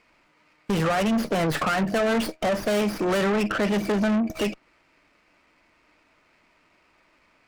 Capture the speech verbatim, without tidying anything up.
His writing spans crime thrillers, essays, literary criticism, fiction,